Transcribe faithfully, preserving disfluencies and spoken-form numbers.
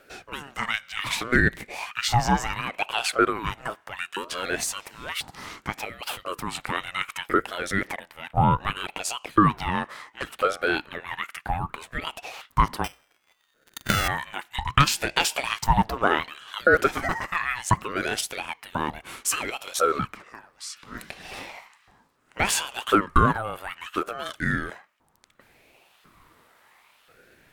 minden egyes nőt, és ez azért érdekes, mert olyan nappali dé dzsé lesz itt most, tehát ha úgy fogod muzsikálni nektek, hogy az őterületben megérkezik hölgyel, hogy közben nyomja nektek a hangközbület, tehát hogy este, este lehet vele dumálni. Ezekben este lehet dumálni. Szívek és önök. Mesélj nekünk arról van neked, ami ő.